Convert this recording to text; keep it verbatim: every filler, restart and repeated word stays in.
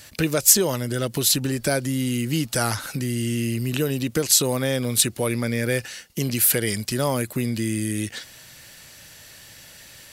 privazione della possibilità di vita di milioni di persone non si può rimanere indifferenti, no? E quindi